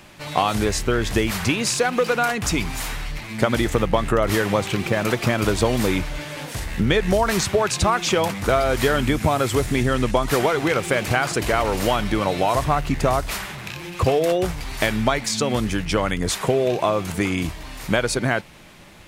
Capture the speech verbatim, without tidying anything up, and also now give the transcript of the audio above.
on this Thursday, December the nineteenth. Coming to you from the bunker out here in Western Canada, Canada's only mid-morning sports talk show. Uh, Darren Dupont is with me here in the bunker. What, we had a fantastic hour one, doing a lot of hockey talk. Cole and Mike Sillinger joining us. Cole of the Medicine Hat